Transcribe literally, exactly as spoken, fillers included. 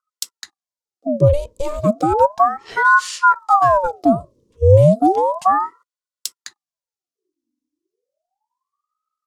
머리 하나 더 하나 더